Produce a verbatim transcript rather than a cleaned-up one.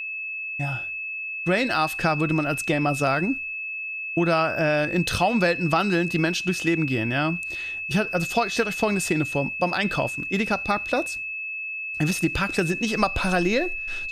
ja, Brain A F K, würde man als Gamer sagen. Oder äh, in Traumwelten wandelnd die Menschen durchs Leben gehen, ja. Ich hatte, also vor, stellt euch folgende Szene vor, beim Einkaufen. Edeka Parkplatz. Ihr wisst, die Parkplätze sind nicht immer parallel,